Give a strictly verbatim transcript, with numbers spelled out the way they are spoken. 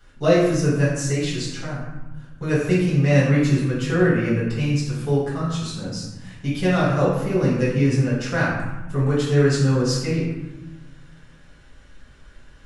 Life is a vexatious trap. When a thinking man reaches maturity and attains to full consciousness, he cannot help feeling that he is in a trap from which there is no escape.